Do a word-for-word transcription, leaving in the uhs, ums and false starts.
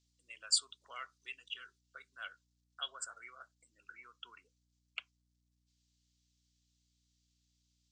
en el Azud Quark Venager Painar, aguas arriba en el río Turia.